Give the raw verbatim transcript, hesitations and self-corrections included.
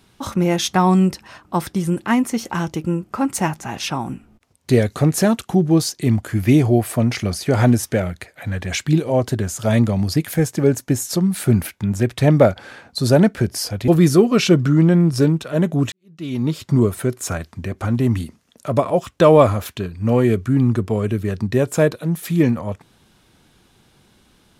noch mehr staunend auf diesen einzigartigen Konzertsaal schauen. Der Konzertkubus im Cuvée-Hof von Schloss Johannisberg, einer der Spielorte des Rheingau-Musikfestivals bis zum fünften September. Susanne Pütz hat die provisorische Bühnen sind eine gute Idee, nicht nur für Zeiten der Pandemie. Aber auch dauerhafte neue Bühnengebäude werden derzeit an vielen Orten